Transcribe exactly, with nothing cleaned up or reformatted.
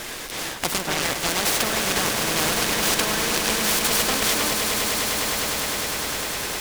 A provider telling a story you don't know your story is dysfunctional.